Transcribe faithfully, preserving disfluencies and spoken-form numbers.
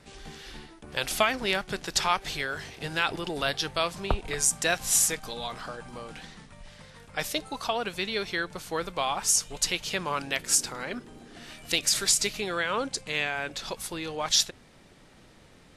And finally, up at the top here, in that little ledge above me, is Death's Sickle on hard mode. I think we'll call it a video here before the boss. We'll take him on next time. Thanks for sticking around, and hopefully you'll watch the